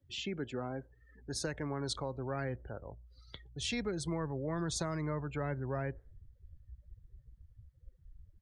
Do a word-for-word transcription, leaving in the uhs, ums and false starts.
Sheba drive. The second one is called the Riot pedal. The Sheba is more of a warmer sounding overdrive. The Riot